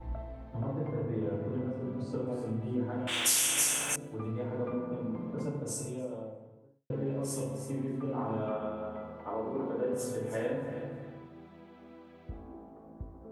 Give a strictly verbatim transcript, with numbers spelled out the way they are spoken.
مناطق تربية كل مثلا الأسرة السلبية حاجة ودي حاجة ممكن مثلا، بس هي التربية أثر كتير جدا على على دور المدارس في الحياة.